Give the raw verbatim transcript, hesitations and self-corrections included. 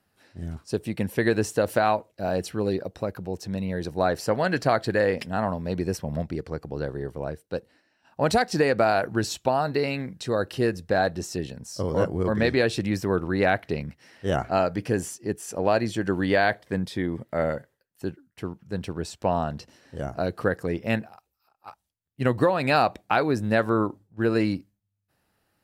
Yeah. So if you can figure this stuff out, uh, it's really applicable to many areas of life. So I wanted to talk today, and I don't know, maybe this one won't be applicable to every area of life, but I want to talk today about responding to our kids' bad decisions. Oh, that or, will or maybe be. I should use the word reacting. Yeah. Uh, because it's a lot easier to react than to, uh, to, to than to respond yeah. uh, correctly. And, uh, you know, growing up, I was never really